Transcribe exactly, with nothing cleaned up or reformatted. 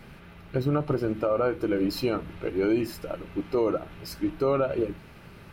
Es una presentadora de televisión, periodista, locutora, escritora y actriz.